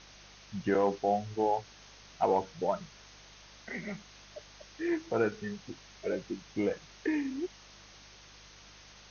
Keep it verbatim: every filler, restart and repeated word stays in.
Yo pongo a Box Bunny. para simple, para simple.